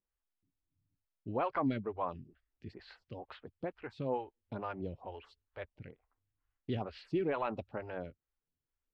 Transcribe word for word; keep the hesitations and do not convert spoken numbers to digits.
Welcome everyone. This is Talks with Petri Show, and I'm your host, Petri. We have a serial entrepreneur